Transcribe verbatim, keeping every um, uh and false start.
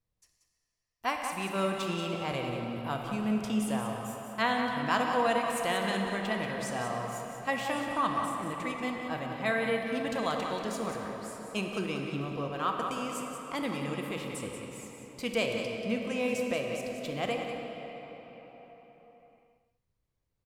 Ex vivo gene editing of human T cells and hematopoietic stem and progenitor cells has shown promise in the treatment of inherited hematological disorders, including hemoglobinopathies and immunodeficiencies. To date, nuclease-based genetic